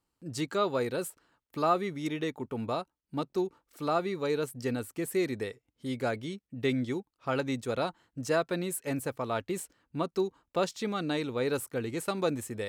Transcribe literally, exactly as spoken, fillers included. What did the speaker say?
Zika virus Flaviviridae ಕುಟುಂಬ ಮತ್ತು flavivirus ಜೆನಸ್ಗೆ ಸೇರಿದೆ, ಹೀಗಾಗಿ ಡೆಂಗ್ಯೂ, ಹಳದಿ ಜ್ವರ, ಜಾಪನೀಸ್ ಎನ್ಸೆಫಾಲಿಟಿಸ್ ಮತ್ತು ಪಶ್ಚಿಮ ನೈಲ್ ವೈರಸ್ಗಳಿಗೆ ಸಂಬಂಧಿಸಿದೆ.